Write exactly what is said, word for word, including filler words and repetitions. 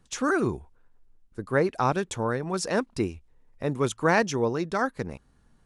True. The great auditorium was empty and was gradually darkening.